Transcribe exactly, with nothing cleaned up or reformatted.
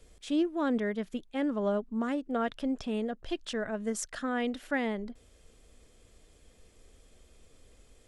She wondered if the envelope might not contain a picture of this kind friend.